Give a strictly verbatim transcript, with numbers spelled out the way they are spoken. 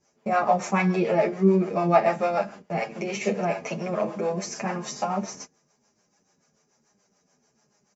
yeah, or find it like rude or whatever, like they should like take note of those kind of stuffs.